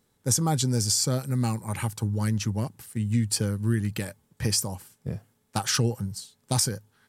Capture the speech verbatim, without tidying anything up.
let's imagine there's a certain amount I'd have to wind you up for you to really get pissed off. Yeah. That shortens. That's it.